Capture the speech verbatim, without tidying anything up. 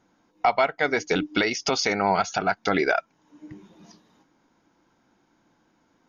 Abarca desde el Pleistoceno hasta la actualidad.